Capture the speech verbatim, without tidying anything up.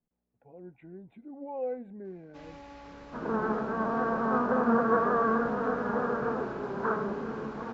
Potter turned to the wise man.